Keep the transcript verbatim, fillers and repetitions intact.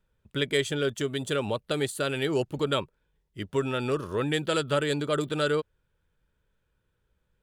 అప్లికేషన్లో చూపించిన మొత్తం ఇస్తానని ఒప్పుకున్నాం, ఇప్పుడు నన్ను రెండింతలు ధర ఎందుకు అడుగుతున్నారు?